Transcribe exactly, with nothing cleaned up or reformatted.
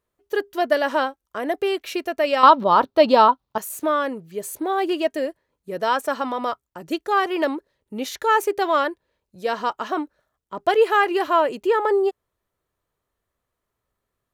नेतृत्वदलः अनपेक्षिततया वार्तया अस्मान् व्यस्माययत् यदा सः मम अधिकारिणं निष्कासितवान्, यः अहम् अपरिहार्यः इति अमन्ये।